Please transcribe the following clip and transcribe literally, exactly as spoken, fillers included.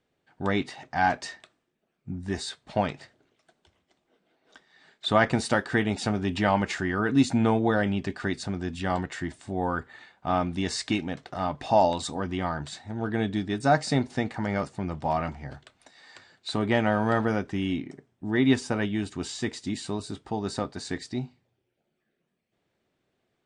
right at this point. So I can start creating some of the geometry, or at least know where I need to create some of the geometry for um, the escapement uh, pawls or the arms. And we're going to do the exact same thing coming out from the bottom here. So again, I remember that the radius that I used was sixty, so let's just pull this out to sixty.